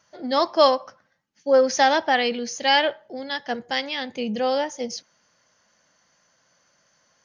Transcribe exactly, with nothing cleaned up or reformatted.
No Coke fue usada para ilustrar una campaña antidrogas en su